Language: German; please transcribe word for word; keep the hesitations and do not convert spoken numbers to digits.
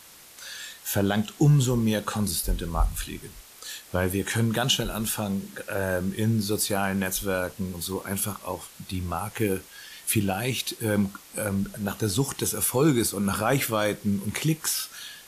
verlangt umso mehr konsistente Markenpflege. Weil wir können ganz schnell anfangen, ähm, in sozialen Netzwerken und so einfach auch die Marke vielleicht ähm, ähm, nach der Sucht des Erfolges und nach Reichweiten und Klicks